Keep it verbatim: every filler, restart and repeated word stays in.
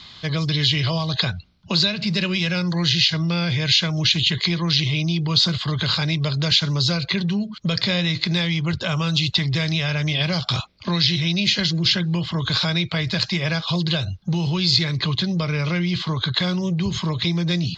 لەگەڵ درێژەی هەواڵەکان. وەزارەتی دەرەوەی ئێران ڕۆژی شەممە هێرشە موشکەکەی ڕۆژی هەینی بۆ سەر فڕۆکەخانەی بەغدا شەرمەزار کرد و بەکارێک ناوی برد ئامانجی تێکدانی ئارامی عێراقە. ڕۆژی هەینی شەش موشک بۆ فڕۆکەخانەی پایتەختی عێراق هەڵدران بۆ هۆی زیانکەوتن بە ڕێڕەوی فڕۆکەکان و دوو فڕۆکەی مەدەنی.